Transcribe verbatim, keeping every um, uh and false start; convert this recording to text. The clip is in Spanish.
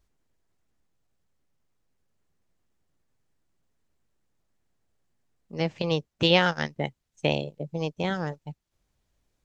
Definitivamente, sí, definitivamente.